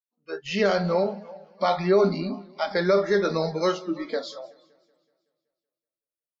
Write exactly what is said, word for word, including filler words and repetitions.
de Giano Baglioni a fait l'objet de nombreuses publications.